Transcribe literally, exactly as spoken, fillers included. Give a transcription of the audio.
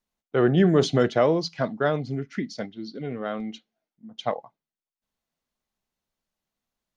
There are numerous motels, campgrounds and retreat centres in and around Mattawa.